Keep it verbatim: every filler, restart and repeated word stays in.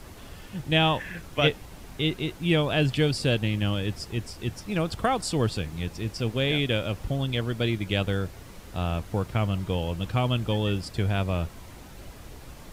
Now, but it, it, it, you know, as Joe said, you know, it's it's it's you know, it's crowdsourcing. It's it's a way yeah. to, of pulling everybody together uh, for a common goal, and the common goal is to have a